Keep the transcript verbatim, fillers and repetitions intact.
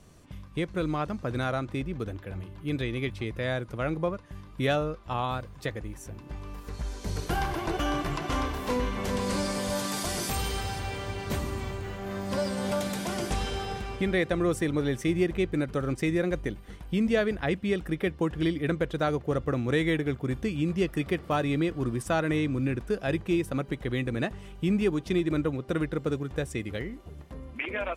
April மாதம் பதினாறாம் தேதி புதன்கிழமை. இன்றைய நிகழ்ச்சியை தயாரித்து வழங்குபவர் எல் ஆர் ஜெகதீசன். இன்றைய தமிழோசையில் முதலில் செய்தியறிக்கை, பின்னர் தொடரும் செய்தியரங்கத்தில் இந்தியாவின் ஐபிஎல் கிரிக்கெட் போட்டிகளில் இடம்பெற்றதாக கூறப்படும் முறைகேடுகள் குறித்து இந்திய கிரிக்கெட் வாரியமே ஒரு விசாரணையை முன்னெடுத்து அறிக்கையை சமர்ப்பிக்க வேண்டும் என இந்திய உச்சநீதிமன்றம் உத்தரவிட்டிருப்பது குறித்த செய்திகள். பீகார்